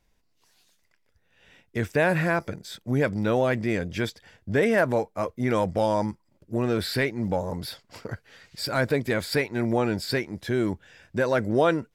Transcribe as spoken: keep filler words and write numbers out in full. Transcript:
If that happens, we have no idea. Just they have a, a you know a bomb, one of those Satan bombs. I think they have Satan in one and Satan two. That like one